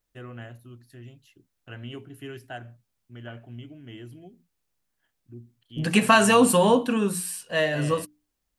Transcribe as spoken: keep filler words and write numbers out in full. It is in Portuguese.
ser honesto do que ser gentil. Para mim, eu prefiro estar melhor comigo mesmo do que Do que fazer os outros, é, os outros é,